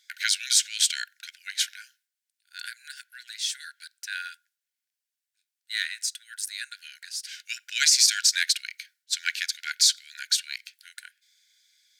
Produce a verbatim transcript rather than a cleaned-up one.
Because when does school start? A couple weeks from now? I'm not really sure, but, uh, yeah, it's towards the end of August. Well, Boise starts next week, so my kids go back to school next week. Okay.